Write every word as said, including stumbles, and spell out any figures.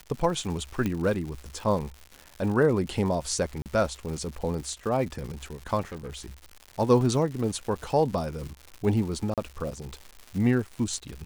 The parson was pretty ready with the tongue, and rarely came off second best when his opponents dragged him into a controversy, although his arguments were called by them, when he was not present, mere fustian.